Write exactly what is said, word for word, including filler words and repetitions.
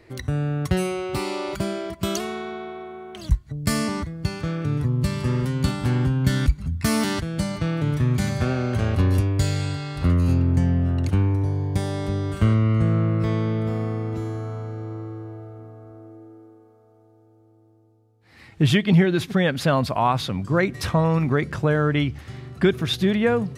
As you can hear, this preamp sounds awesome. Great tone, great clarity, good for studio,